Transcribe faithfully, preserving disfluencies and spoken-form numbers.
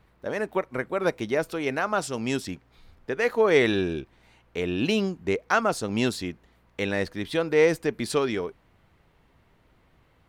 También recuerda que ya estoy en Amazon Music. Te dejo el, el link de Amazon Music en la descripción de este episodio.